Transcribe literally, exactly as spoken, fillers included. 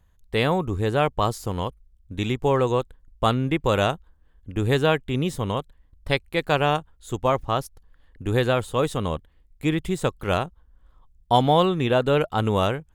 তেওঁ দুহেজাৰ পাঁচ চনত দিলীপৰ লগত পাণ্ডিপদা, দুহেজাৰ তিনি চনত থেক্কেকাৰা ছুপাৰফাষ্ট, দুহেজাৰ ছয় চনত কীৰ্থি চক্ৰা, অমল নীৰাদৰ আনৱাৰ